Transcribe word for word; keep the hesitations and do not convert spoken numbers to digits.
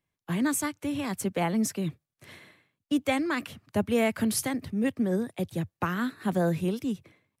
Og han har sagt det her til Berlingske. I Danmark, der bliver jeg konstant mødt med, at jeg bare har været heldig.